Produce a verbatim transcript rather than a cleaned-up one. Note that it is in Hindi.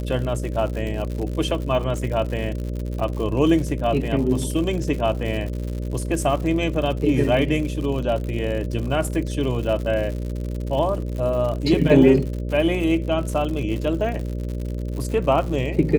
चढ़ना सिखाते हैं, आपको पुशअप मारना सिखाते हैं, आपको रोलिंग सिखाते हैं, आपको स्विमिंग सिखाते हैं। उसके साथ ही में फिर आपकी राइडिंग शुरू हो जाती है, जिम्नास्टिक्स शुरू हो जाता है। और आ, ये पहले पहले एक आध साल में ये चलता है, उसके बाद में